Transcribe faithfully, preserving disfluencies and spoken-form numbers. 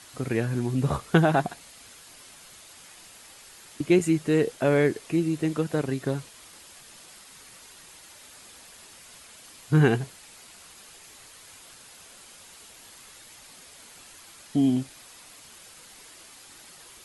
corridas del mundo. ¿Y qué hiciste? A ver, ¿qué hiciste en Costa Rica? Mm.